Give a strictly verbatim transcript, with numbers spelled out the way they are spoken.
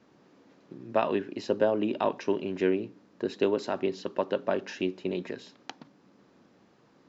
but with Isabelle Li out through injury the stalwarts are being supported by three teenagers